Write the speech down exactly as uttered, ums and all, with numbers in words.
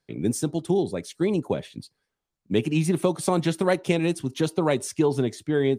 Then simple tools like screening questions. Make it easy to focus on just the right candidates with just the right skills and experience.